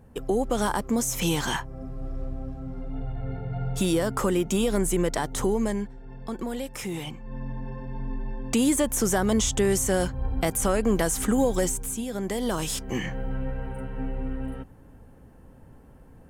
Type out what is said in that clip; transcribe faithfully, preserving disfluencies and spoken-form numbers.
die obere Atmosphäre. Hier kollidieren sie mit Atomen und Molekülen. Diese Zusammenstöße erzeugen das fluoreszierende Leuchten.